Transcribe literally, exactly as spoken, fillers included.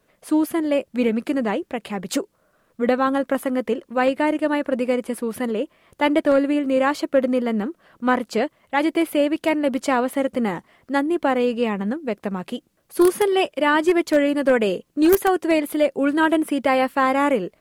Susan ലേ വിരമിക്കുന്നതായി പ്രഖ്യാപിച്ചു. വിടവാങ്ങൽ പ്രസംഗത്തിൽ വൈകാരികമായി പ്രതികരിച്ച സൂസൻ ലേ തന്റെ തോൽവിയിൽ നിരാശപ്പെടുന്നില്ലെന്നും മറിച്ച് രാജ്യത്തെ സേവിക്കാൻ ലഭിച്ച അവസരത്തിന് നന്ദി പറയുകയാണെന്നും വ്യക്തമാക്കി. സൂസൻ ലേ രാജിവെച്ചൊഴിയുന്നതോടെ ന്യൂ സൌത്ത് വെയിൽസിലെ ഉൾനാടൻ സീറ്റായ ഫാരാറിൽ